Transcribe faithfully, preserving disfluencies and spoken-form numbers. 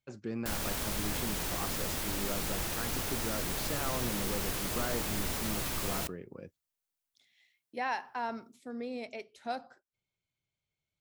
has been that like evolution process for you as like trying to figure out your sound and the way that you write and the team that you collaborate with? Yeah, um, for me, it took